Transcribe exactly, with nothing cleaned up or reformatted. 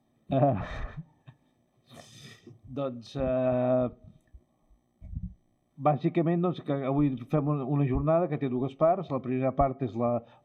Eh, doncs, eh, bàsicament doncs, que avui fem una jornada que té dues parts. La primera part és la,